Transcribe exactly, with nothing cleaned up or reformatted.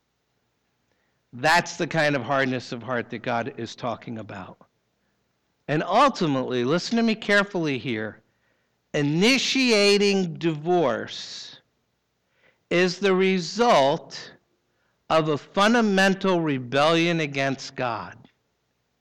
That's the kind of hardness of heart that God is talking about. And ultimately, listen to me carefully here, initiating divorce is the result of a fundamental rebellion against God.